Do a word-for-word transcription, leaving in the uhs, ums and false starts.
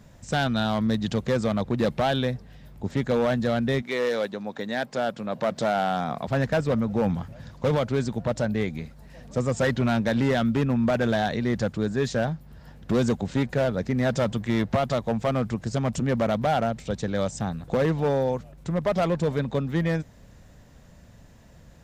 sana wamejitokeza, wanakuja pale. Kufika uwanja wa ndege wa Jomo Kenyatta tunapata wafanyakazi wamegoma, kwa hivyo hatuwezi kupata ndege. Sasa sasa tunaangalia mbinu mbadala ile itatuwezesha tuweze kufika, lakini hata tukipata kwa mfano tukisema tumia barabara tutachelewa sana. Kwa hivyo tumepata a lot of inconvenience.